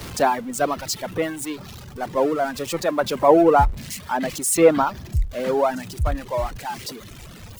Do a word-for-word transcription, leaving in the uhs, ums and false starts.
cha amezama katika penzi la Paula, na chochote ambacho Paula anakisema huwa eh, anakifanya kwa wakati.